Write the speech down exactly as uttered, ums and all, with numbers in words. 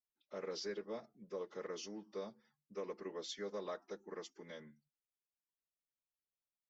a reserva del que resulte de l'aprovació de l'acte corresponent.